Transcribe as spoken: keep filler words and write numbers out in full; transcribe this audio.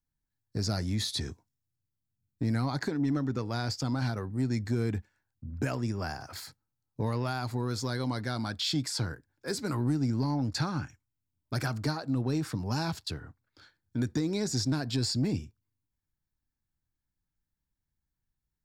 as I used to. You know, I couldn't remember the last time I had a really good belly laugh or a laugh where it's like, oh my God, my cheeks hurt. It's been a really long time. Like I've gotten away from laughter. And the thing is, it's not just me.